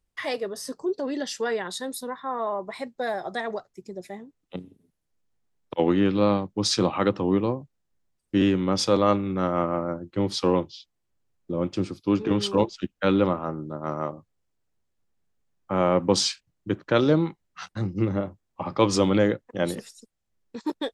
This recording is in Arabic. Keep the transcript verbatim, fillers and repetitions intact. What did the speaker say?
حاجة بس تكون طويلة شوية عشان بصراحة بحب أضيع وقت كده، فاهم؟ طويلة، بصي لو حاجة طويلة، في مثلا جيم اوف ثرونز. لو انت مشفتوش، جيم اوف مم. ثرونز بيتكلم عن آه، آه، بصي بيتكلم عن أحقاب زمنية يعني. شفت.